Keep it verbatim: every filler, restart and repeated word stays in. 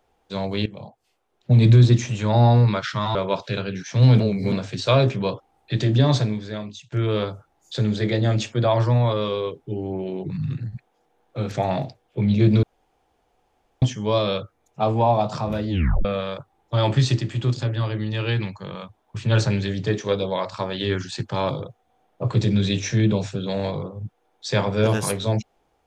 disant oui, bah, on est deux étudiants, machin, on va avoir telle réduction. Et donc, on a fait ça. Et puis, bah, c'était bien, ça nous faisait un petit peu, euh, ça nous faisait gagner un petit peu d'argent euh, au, euh, enfin, au milieu de nos, tu vois, euh, avoir à travailler. Euh, ouais, en plus, c'était plutôt très bien rémunéré. Donc, euh, au final, ça nous évitait, tu vois, d'avoir à travailler, je sais pas, euh, à côté de nos études en faisant euh, serveur, par Intéressant. exemple.